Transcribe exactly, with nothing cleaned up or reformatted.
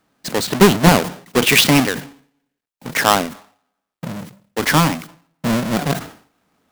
supposed to be? No. What's your standard? We're trying. We're trying.